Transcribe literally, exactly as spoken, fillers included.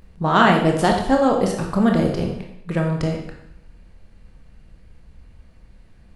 "Why, but that fellow is accommodating," groaned Dick.